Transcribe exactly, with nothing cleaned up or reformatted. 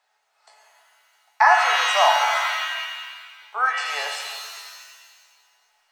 As a result, Bergius